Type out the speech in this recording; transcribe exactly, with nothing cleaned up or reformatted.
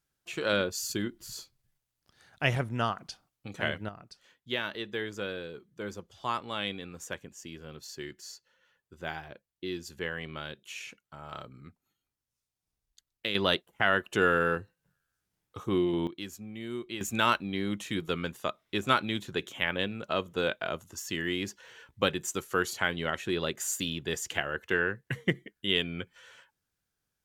Uh, Suits. I have not. Okay. I have not. Yeah, it, there's a there's a plot line in the second season of Suits that is very much um, a like character who is new is not new to the myth is not new to the canon of the of the series, but it's the first time you actually like see this character in